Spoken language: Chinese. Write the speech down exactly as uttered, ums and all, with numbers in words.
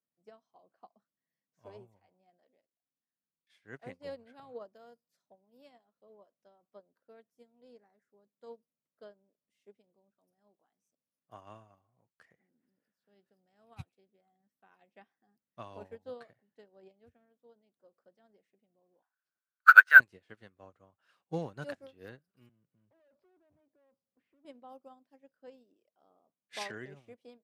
比较好考，所以才念的这个。食品工程，而且你看我的从业和我的本科经历来说，都跟食品工程没有关系啊。OK，嗯，所以就没有往这边发展。哦，我是做， okay. 对，我研究生是做那个可降解食品包装。可降解食品包装，哦，那感觉，就是、嗯嗯。我做的那个食品包装，它是可以呃保持食品